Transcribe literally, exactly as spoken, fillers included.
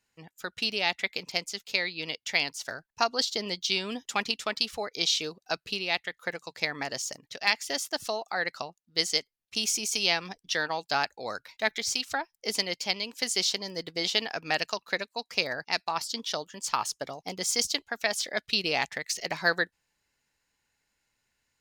for Pediatric Intensive Care Unit Transfer, published in the June twenty twenty-four issue of Pediatric Critical Care Medicine. To access the full article, visit p c c m journal dot org. Doctor Cifra is an attending physician in the Division of Medical Critical Care at Boston Children's Hospital and assistant professor of pediatrics at Harvard